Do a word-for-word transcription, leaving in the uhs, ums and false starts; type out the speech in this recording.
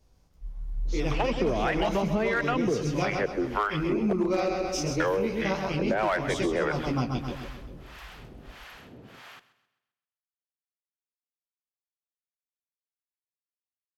In Hawthorne, the higher number. En un lugar se refleja en este proceso matemático.